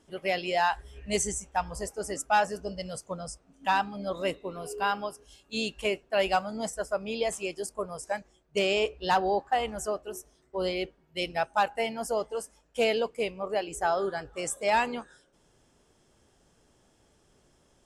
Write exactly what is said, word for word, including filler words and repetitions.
En realidad necesitamos estos espacios donde nos conozcamos, nos reconozcamos y que traigamos nuestras familias y ellos conozcan de la boca de nosotros o de, de la parte de nosotros qué es lo que hemos realizado durante este año.